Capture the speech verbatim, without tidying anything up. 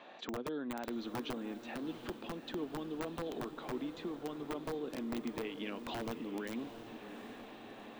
to whether or not it was originally intended for Punk to have won the Rumble or Cody to have won the Rumble, and maybe they, you know, called it in the ring.